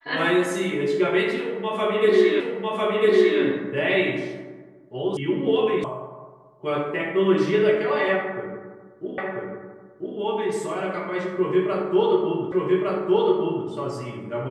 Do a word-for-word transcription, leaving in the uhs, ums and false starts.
Mas assim, antigamente uma família tinha, uma família tinha dez, onze e um homem só. Com a tecnologia daquela época. Um, um homem só era capaz de prover para todo mundo, prover para todo mundo sozinho.